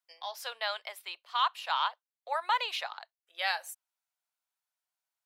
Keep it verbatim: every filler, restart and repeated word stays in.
also known as the pop shot or money shot. Yes.